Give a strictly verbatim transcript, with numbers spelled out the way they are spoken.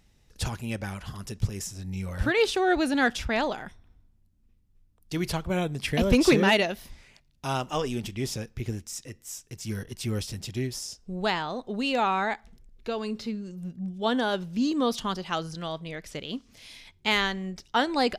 talking about haunted places in New York. Pretty sure it was in our trailer. Did we talk about it in the trailer? I think too? we might have. Um, I'll let you introduce it because it's it's it's your it's yours to introduce. Well, we are going to one of the most haunted houses in all of New York City. And unlike